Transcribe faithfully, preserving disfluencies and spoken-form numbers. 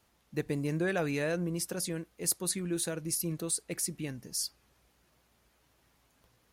Dependiendo de la vía de administración, es posible usar distintos excipientes.